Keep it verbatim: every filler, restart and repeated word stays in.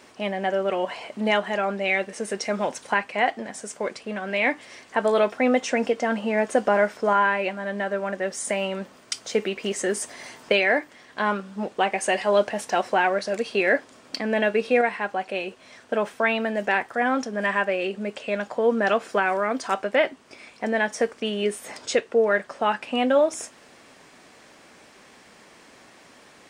and another little nail head on there. This is a Tim Holtz plaquette, and this is fourteen on there. Have a little Prima trinket down here. It's a butterfly, and then another one of those same chippy pieces there. Um, like I said, Hello Pastel flowers over here. And then over here I have like a little frame in the background, and then I have a mechanical metal flower on top of it. And then I took these chipboard clock handles